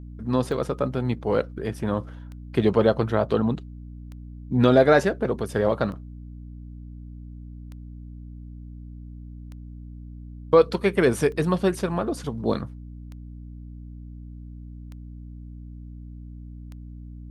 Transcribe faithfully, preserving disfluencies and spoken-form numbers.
no se basa tanto en mi poder, eh, sino que yo podría controlar a todo el mundo. No la gracia, pero pues sería bacano. Pero, ¿tú qué crees? ¿Es más fácil ser malo o ser bueno?